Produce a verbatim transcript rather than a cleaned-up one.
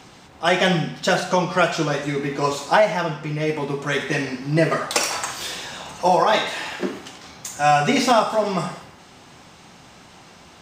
I can just congratulate you because I haven't been able to break them, never. Alright, uh, these are from